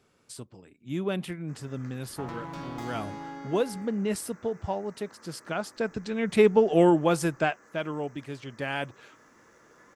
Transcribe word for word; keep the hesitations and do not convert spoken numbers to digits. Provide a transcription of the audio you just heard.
municipally. You entered into the municipal realm. Was municipal politics discussed at the dinner table, or was it that federal because your dad